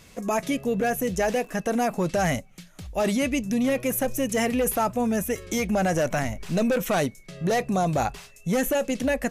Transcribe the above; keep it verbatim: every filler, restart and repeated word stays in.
बाकी कोबरा से ज़्यादा खतरनाक होता है और ये भी दुनिया के सबसे जहरीले सांपों में से एक माना जाता है। Number five, black Mamba. यह सांप इतना